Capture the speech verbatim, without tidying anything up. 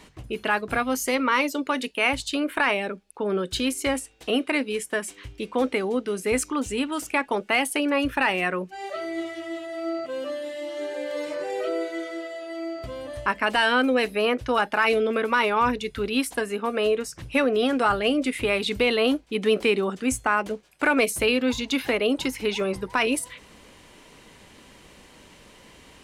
E trago para você mais um podcast Infraero, com notícias, entrevistas e conteúdos exclusivos que acontecem na Infraero. A cada ano, o evento atrai um número maior de turistas e romeiros, reunindo, além de fiéis de Belém e do interior do estado, promesseiros de diferentes regiões do país